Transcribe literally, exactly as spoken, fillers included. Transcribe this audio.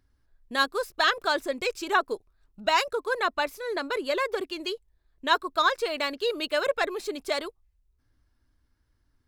నాకు స్పామ్ కాల్సంటే చిరాకు. బ్యాంకుకు నా పర్సనల్ నంబర్ ఎలా దొరికింది? నాకు కాల్ చేయడానికి మీకెవరు పర్మిషన్ ఇచ్చారు?